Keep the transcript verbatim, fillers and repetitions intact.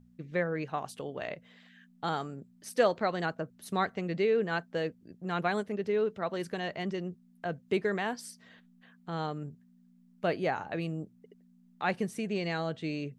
very hostile way. Um, still probably not the smart thing to do, not the nonviolent thing to do. It probably is going to end in a bigger mess. Um, but yeah, I mean, I can see the analogy